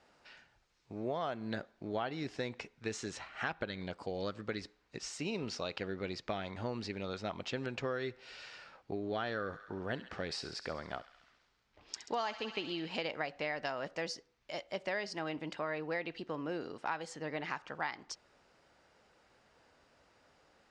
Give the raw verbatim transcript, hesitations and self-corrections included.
One, why do you think this is happening, Nicole? Everybody's, it seems like everybody's buying homes, even though there's not much inventory. Why are rent prices going up? Well, I think that you hit it right there, though. If there's, if there is no inventory, where do people move? Obviously, they're going to have to rent.